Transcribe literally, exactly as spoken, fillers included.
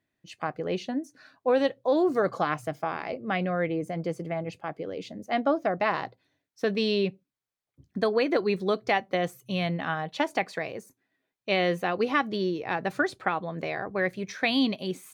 populations or that overclassify minorities and disadvantaged populations. And both are bad. So the the way that we've looked at this in uh, chest x-rays is uh, we have the uh, the first problem there, where if you train a